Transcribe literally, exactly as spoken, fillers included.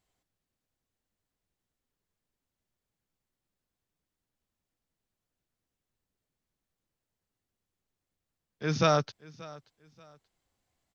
Exato, exato, exato.